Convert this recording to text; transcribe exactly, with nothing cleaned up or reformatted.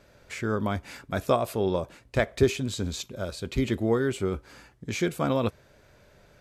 Sure, my, my thoughtful uh, tacticians and uh, strategic warriors uh, should find a lot of